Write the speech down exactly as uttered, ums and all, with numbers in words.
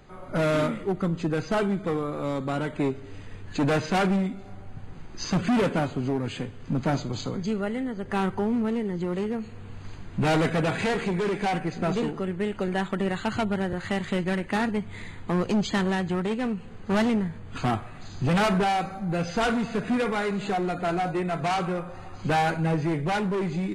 حکم چې د ساوي په باره کې چې د ساوي سفیر تاسو جوړه شي نو تاسو بسوي جی ولې نه کار کوم ولې نه جوړېږم دا لکه د خیر ښېګړې کار کې ستاسو بالکل بالکل دا خو ډېره ښه خبره ده خیر ښېګړې کار دی او انشاءالله جوړېږم ولې نه ښه جناب دا د ساوي سفیره به انشاءالله تعالی دې نه بعد دا نازي اقبال به